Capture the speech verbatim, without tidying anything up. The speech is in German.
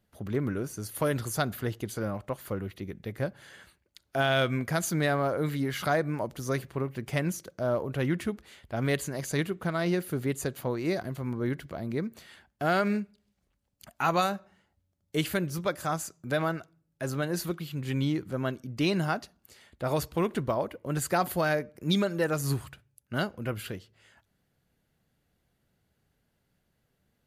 Probleme löst. Das ist voll interessant. Vielleicht geht's dann auch doch voll durch die Decke. Ähm, kannst du mir mal irgendwie schreiben, ob du solche Produkte kennst, äh, unter YouTube. Da haben wir jetzt einen extra YouTube-Kanal hier für W Z V E. Einfach mal bei YouTube eingeben. Ähm, aber ich finde super krass, wenn man, also man ist wirklich ein Genie, wenn man Ideen hat, daraus Produkte baut und es gab vorher niemanden, der das sucht, ne, unterm Strich.